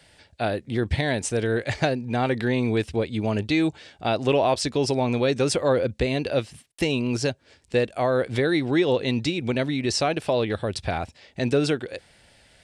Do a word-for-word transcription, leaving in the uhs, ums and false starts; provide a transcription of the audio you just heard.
Uh, your parents that are not agreeing with what you want to do, uh, little obstacles along the way. Those are a band of things that are very real indeed whenever you decide to follow your heart's path. And those are